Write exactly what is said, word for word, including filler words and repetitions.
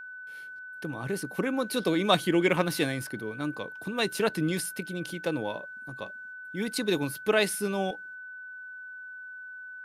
でもあれです、これもちょっと今広げる話じゃないんですけど、なんかこの前ちらっとニュース的に聞いたのは、なんか YouTube でこのスプライスの